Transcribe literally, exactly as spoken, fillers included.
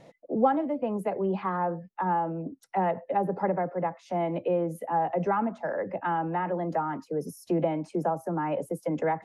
One of the things that we have um, uh, as a part of our production is uh, a dramaturg, um, Madeline Daunt, who is a student, who's also my assistant director.